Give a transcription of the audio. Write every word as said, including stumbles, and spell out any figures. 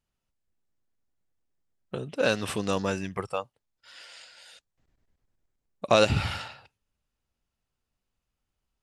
Pronto, é, no fundo é o mais importante. Olha,